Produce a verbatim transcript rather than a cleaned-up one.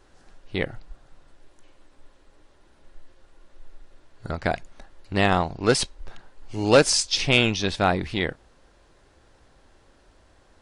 here. Okay, now let's let's change this value here.